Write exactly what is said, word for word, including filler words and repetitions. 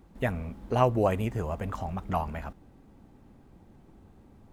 อย่างเหล้าบวยนี่ถือว่าเป็นของหมักดองไหมครับ